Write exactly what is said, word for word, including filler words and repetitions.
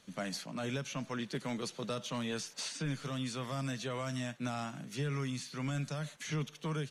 Państwo, najlepszą polityką gospodarczą jest zsynchronizowane działanie na wielu instrumentach, wśród których